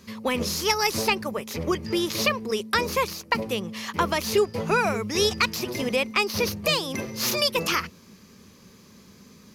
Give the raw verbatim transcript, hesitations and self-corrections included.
when Sheila Shenkowitz would be simply unsuspecting of a superbly executed and sustained sneak attack.